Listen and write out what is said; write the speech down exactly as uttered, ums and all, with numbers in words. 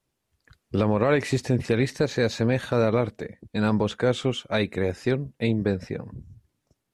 La moral existencialista se asemeja al arte: en ambos casos hay creación e invención.